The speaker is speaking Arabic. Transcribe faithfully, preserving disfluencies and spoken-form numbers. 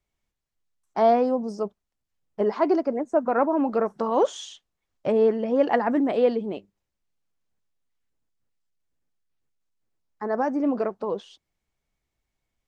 ايوه بالظبط. الحاجه اللي كان نفسي اجربها وما جربتهاش، آه، اللي هي الالعاب المائيه اللي هناك. انا بقى دي اللي ما جربتهاش.